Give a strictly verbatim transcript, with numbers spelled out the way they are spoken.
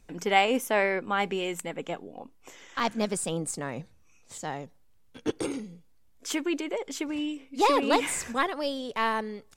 today, so my beers never get warm. I've never seen snow, so... Should we do that? Should we? Should yeah, we... let's. Why don't we um,